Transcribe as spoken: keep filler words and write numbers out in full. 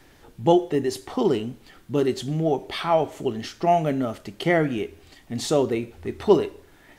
boat that is pulling, but it's more powerful and strong enough to carry it. And so they, they pull it.